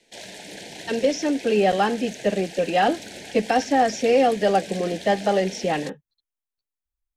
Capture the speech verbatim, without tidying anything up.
També s'amplia l'àmbit territorial que passa a ser el de la Comunitat Valenciana.